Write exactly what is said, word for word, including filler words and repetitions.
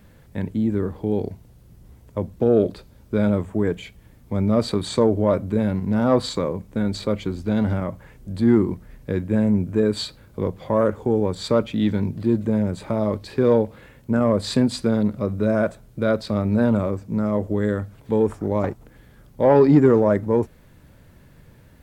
and either hull. A bolt, then, of which, when thus of so what then, now so, then such as then how, do, and then this, of a part hull of such even, did then as how, till, now a since then of that, that's on then of, now where, both like. All either like, both